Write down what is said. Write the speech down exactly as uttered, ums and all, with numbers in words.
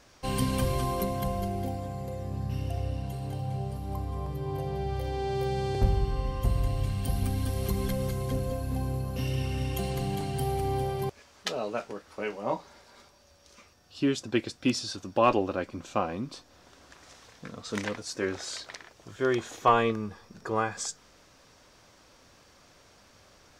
Well, that worked quite well. Here's the biggest pieces of the bottle that I can find. And also notice there's very fine glass